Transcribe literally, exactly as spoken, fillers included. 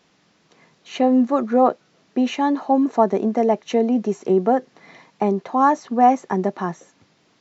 Shenvood Road Bishan Home For The Intellectually Disabled and Tuas West Underpass